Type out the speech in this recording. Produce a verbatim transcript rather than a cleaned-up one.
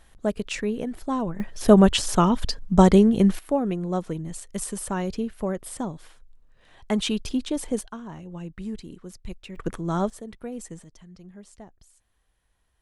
Like a tree in flower, so much soft, budding, informing loveliness is society for itself. And she teaches his eye why beauty was pictured with loves and graces attending her steps.